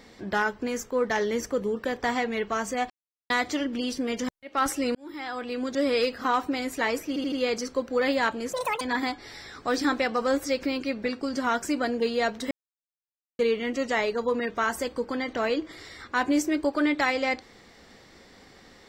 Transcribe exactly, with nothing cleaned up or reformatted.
Darkness को, dullness को दूर करता है। मेरे पास है नेचुरल ब्लीच में जो है मेरे पास लीमू है, और लीमू जो है एक हाफ मैंने स्लाइस ली लिया है, जिसको पूरा ही आपने लेना है। और यहाँ पे आप बबल्स देख रहे हैं कि बिल्कुल झाग सी बन गई है। अब जो है इंग्रेडिएंट जो जाएगा वो मेरे पास है कोकोनट ऑयल। आपने इसमें कोकोनट ऑयल ऐड